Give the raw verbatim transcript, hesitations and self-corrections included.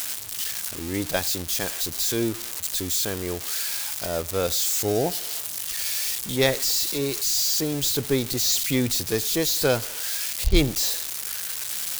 We read that in chapter two, two Samuel, uh, verse four. Yet it seems to be disputed. There's just a hint